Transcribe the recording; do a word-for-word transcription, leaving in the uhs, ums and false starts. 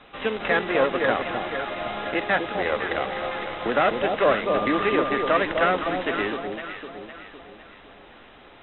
can be overcome. It has to be overcome, without destroying the beauty of historic towns and cities